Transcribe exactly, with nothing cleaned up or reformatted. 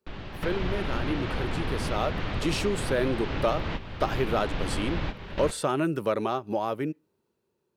film میں رانی مکھرجی کے ساتھ جشو سین گپتا، طاہر راج بھسین اور سانند ورما معاون